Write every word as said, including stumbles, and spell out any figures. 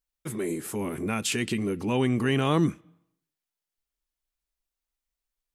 Forgive me for not shaking the glowing green arm?